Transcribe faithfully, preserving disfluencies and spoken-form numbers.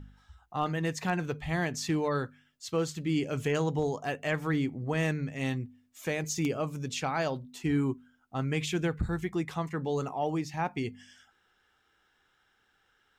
Um, and it's kind of the parents who are supposed to be available at every whim and fancy of the child to um, make sure they're perfectly comfortable and always happy.